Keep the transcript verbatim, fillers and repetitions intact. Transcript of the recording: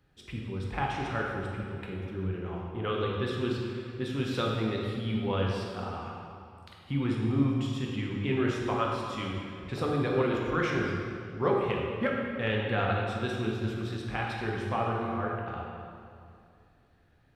his people. His pastor's heart for his people came through it and all. You know, like this was this was something that he was uh, he was moved to do in response to to something that one of his parishioners wrote him. Yep. And, uh, and so this was this was his pastor, his fatherly heart. Uh,